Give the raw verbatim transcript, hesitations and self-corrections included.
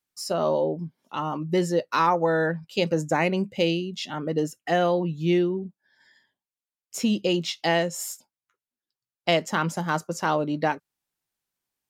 So um, visit our campus dining page. Um, it is L U T H S at thompson hospitality dot com.